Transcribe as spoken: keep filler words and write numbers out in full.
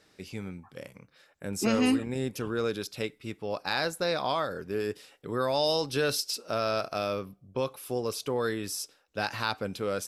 a human being. And so mm-hmm. we need to really just take people as they are. The, we're all just a, a book full of stories that happen to us